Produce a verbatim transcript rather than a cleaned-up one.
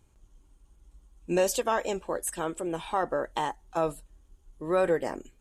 Most of our imports come from the harbour at of Rotterdam.